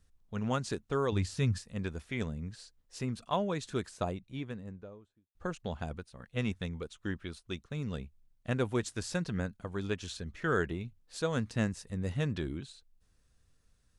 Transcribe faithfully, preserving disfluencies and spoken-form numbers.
when once it thoroughly sinks into the feelings, seems always to excite even in those whose personal habits are anything but scrupulously cleanly, and of which the sentiment of religious impurity, so intense in the Hindus,